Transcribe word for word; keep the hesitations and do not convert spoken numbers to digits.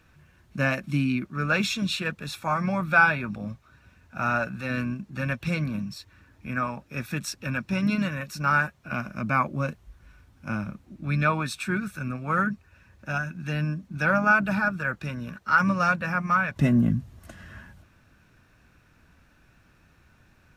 that the relationship is far more valuable uh, than than opinions. You know, if it's an opinion and it's not uh, about what uh, we know is truth in the Word, uh, then they're allowed to have their opinion. I'm allowed to have my opinion.